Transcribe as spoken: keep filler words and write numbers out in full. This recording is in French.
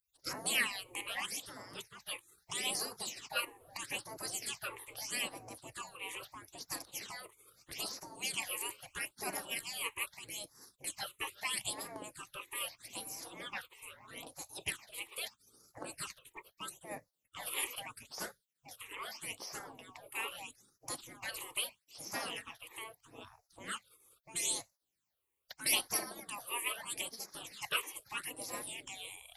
ramener à une démagogie qui m'ont juste des réseaux qui prennent de façon positive, comme je le disais, avec des photos où les gens sont juste un petit peu juste où oui, les réseaux, c'est pas que la vraie vie, il n'y a pas que des, des corps-partages, et même le corps-partage, c'est sûrement parce que c'est en réalité hyper subjectif. Le corps-partage, je pense que en vrai, c'est le plus sain, parce que vraiment, c'est qui sont de ton corps et d'être une bonne santé, c'est ça le corps-partage pour, pour moi. Mais il y a tellement de revers négatifs, et je ne sais pas si toi, tu as déjà vu des,